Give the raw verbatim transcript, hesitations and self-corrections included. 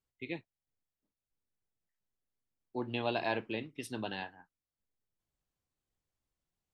ठीक है। उड़ने वाला एरोप्लेन किसने बनाया था?